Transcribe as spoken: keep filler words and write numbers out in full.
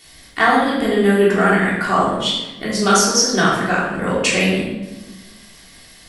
Allen had been a noted runner at college, and his muscles had not forgotten their old training.